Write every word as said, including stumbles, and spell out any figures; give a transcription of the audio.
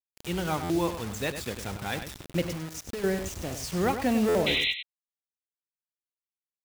innerer Ruhe und Selbstwirksamkeit mit dem Spirit des Rock'n'Roll.